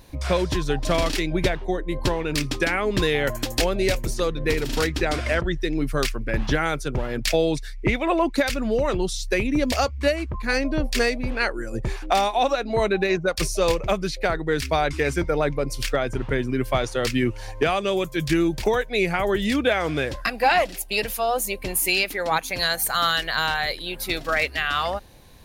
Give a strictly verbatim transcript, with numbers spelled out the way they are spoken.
Coaches are talking. We got Courtney Cronin, who's down there on the episode today to break down everything we've heard from Ben Johnson, Ryan Poles, even a little Kevin Warren, a little stadium update, kind of, maybe, not really. Uh, all that and more on today's episode of the Chicago Bears podcast. Hit that like button, subscribe to the page, leave a five-star review. Y'all know what to do. Courtney, how are you down there? I'm good. It's beautiful, as you can see if you're watching us on uh, YouTube right now.